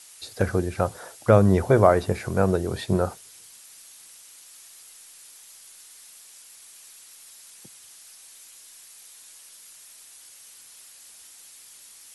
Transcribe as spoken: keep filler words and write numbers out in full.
在手机上，不知道你会玩一些什么样的游戏呢？